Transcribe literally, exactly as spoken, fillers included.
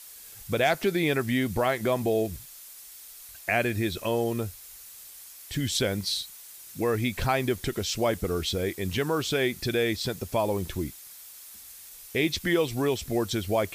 But after the interview, Bryant Gumbel added his own two cents where he kind of took a swipe at Irsay. And Jim Irsay today sent the following tweet. H B O's Real Sports is why